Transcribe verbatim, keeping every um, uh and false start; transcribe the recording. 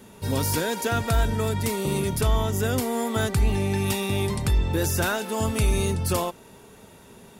واسه تولدی تازه اومدیم به صد امید تا